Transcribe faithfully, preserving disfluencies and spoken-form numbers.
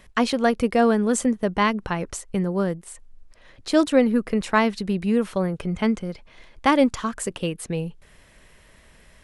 I should like to go and listen to the bagpipes in the woods. Children who contrive to be beautiful and contented, that intoxicates me.